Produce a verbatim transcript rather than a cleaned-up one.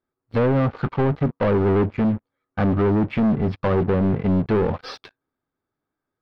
They are supported by religion, and religion is by them endorsed.